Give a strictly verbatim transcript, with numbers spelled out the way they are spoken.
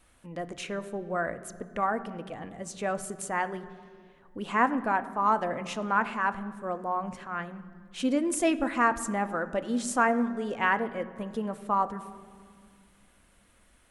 And at the cheerful words, but darkened again, as Joe said sadly, "We haven't got father, and shall not have him for a long time." She didn't say perhaps never, but each silently added it, thinking of father